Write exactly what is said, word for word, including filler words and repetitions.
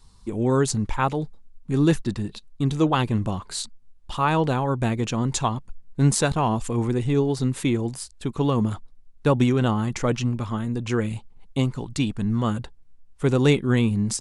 the oars and paddle, we lifted it into the wagon box, piled our baggage on top, and set off over the hills and fields to Coloma, W and I trudging behind the dray, ankle-deep in mud, for the late rains